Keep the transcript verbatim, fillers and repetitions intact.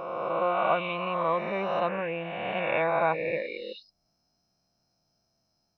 uh, mini military submarine and aircraft carriers.